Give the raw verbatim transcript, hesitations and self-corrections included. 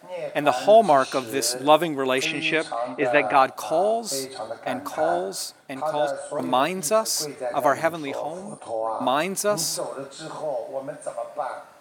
And the hallmark of this loving relationship is that God calls and calls and calls, reminds us of our heavenly home, reminds us